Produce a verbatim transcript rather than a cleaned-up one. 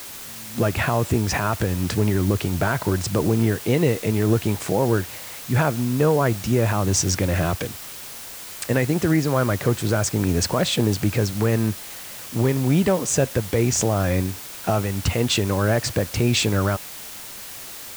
like how things happened when you're looking backwards, but when you're in it and you're looking forward, you have no idea how this is going to happen. And I think the reason why my coach was asking me this question is because when when we don't set the baseline of intention or expectation around